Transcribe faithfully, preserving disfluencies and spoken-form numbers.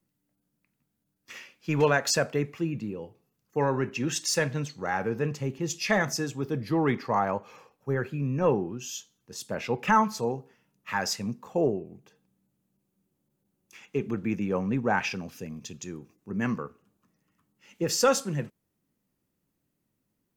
He will accept a plea deal for a reduced sentence rather than take his chances with a jury trial where he knows the special counsel has him cold. It would be the only rational thing to do. Remember, if Sussman had